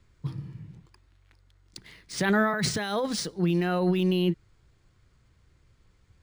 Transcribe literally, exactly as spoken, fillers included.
Center ourselves. We know we need